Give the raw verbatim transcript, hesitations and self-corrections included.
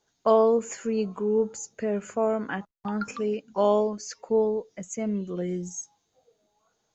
All three groups perform at monthly all-school assemblies.